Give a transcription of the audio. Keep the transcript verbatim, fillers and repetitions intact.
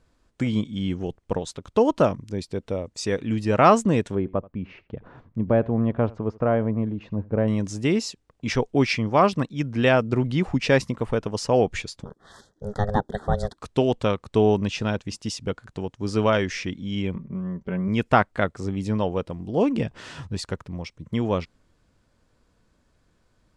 ты и вот просто кто-то, то есть это все люди разные, твои подписчики, и поэтому, мне кажется, выстраивание личных границ здесь еще очень важно и для других участников этого сообщества. Когда приходит кто-то, кто начинает вести себя как-то вот вызывающе и не так, как заведено в этом блоге, то есть как-то, может быть, неуважно.